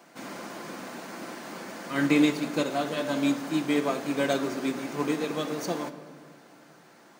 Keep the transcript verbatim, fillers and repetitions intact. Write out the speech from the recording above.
Aunty ने चीक कर कहा शायद हमीद की बेबाकी गड़ा गुजरी थी। थोड़ी देर बाद वो सब